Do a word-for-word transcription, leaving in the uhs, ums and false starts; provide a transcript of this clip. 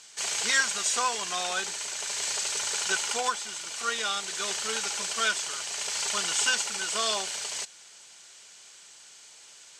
Here's the solenoid that forces the Freon to go through the compressor when the system is off.